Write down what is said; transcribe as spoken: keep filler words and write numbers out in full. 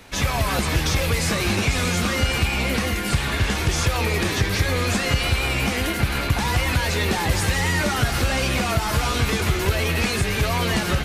She'll be saying, use me, show me the jacuzzi. I imagine I stare on a plate, you're a rendezvous.